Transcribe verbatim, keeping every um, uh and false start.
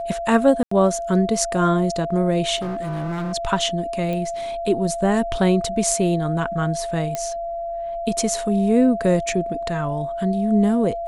If ever there was undisguised admiration in a man's passionate gaze, it was there plain to be seen on that man's face. It is for you, Gertrude McDowell, and you know it.